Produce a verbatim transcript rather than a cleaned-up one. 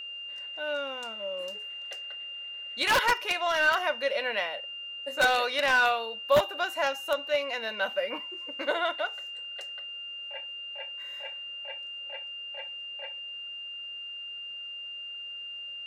Oh. You don't have cable and I don't have good internet. So, you know, both of us have something and then nothing.